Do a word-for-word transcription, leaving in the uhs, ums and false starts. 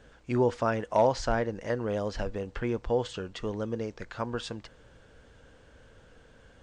You will find all side and end rails have been pre-upholstered to eliminate the cumbersome